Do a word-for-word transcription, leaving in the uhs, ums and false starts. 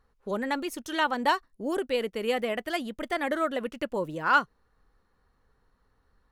உன்ன நம்பி சுற்றுலா வந்தா ஊரு பேரு தெரியாத இடத்துல இப்படித்தான் நடு ரோட்ல விட்டுட்டு போவியா?